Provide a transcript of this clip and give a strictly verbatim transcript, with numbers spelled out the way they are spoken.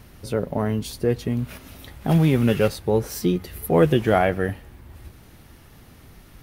These are orange stitching, and we have an adjustable seat for the driver.